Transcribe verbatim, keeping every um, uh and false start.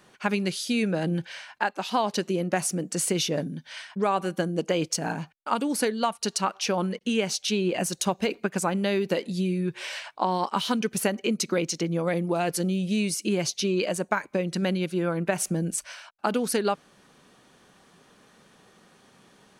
having the human at the heart of the investment decision rather than the data. I'd also love to touch on E S G as a topic, because I know that you are one hundred percent integrated in your own words and you use E S G as a backbone to many of your investments. I'd also love